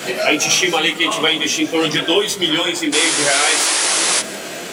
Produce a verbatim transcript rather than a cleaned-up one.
A gente estima ali que a gente vai investir em torno de dois milhões e meio de reais